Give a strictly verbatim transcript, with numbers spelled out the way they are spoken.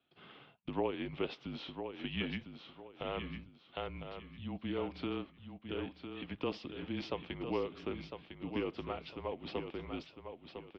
the right investors right for investors, you, right um, and um, you'll be able to. You'll be able to. If it does, if it is something that works, then you'll be able to match them up with something that's them up with something.